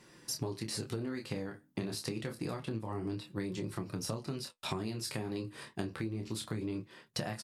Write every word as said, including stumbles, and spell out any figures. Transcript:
multidisciplinary care in a state-of-the-art environment ranging from consultants, high-end scanning and prenatal screening to